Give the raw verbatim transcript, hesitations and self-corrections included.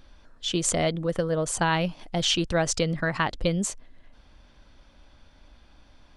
she said with a little sigh as she thrust in her hat pins.